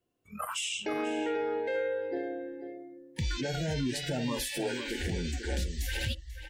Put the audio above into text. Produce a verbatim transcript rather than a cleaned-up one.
La radio está más fuerte que nunca.